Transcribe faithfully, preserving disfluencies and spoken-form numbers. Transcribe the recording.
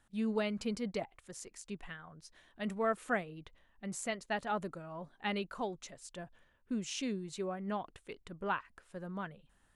You went into debt for sixty pounds, and were afraid, and sent that other girl, Annie Colchester, whose shoes you are not fit to black, for the money.